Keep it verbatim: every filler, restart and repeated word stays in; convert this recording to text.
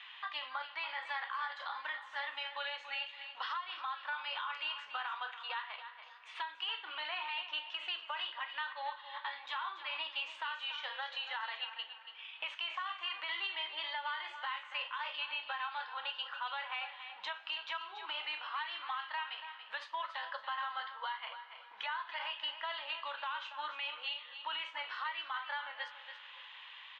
के मद्देनजर आज अमृतसर में पुलिस ने भारी मात्रा में आरटीएक्स बरामद किया है। संकेत मिले हैं कि किसी बड़ी घटना को अंजाम देने की साजिश रची जा रही थी। इसके साथ ही दिल्ली में भी लवारिस बैग से आईईडी बरामद होने की खबर है, जबकि जम्मू में भी भारी मात्रा में विस्फोटक बरामद हुआ है। ज्ञात रहे कि कल ही गुरदासपुर में भी पुलिस ने भारी मात्रा में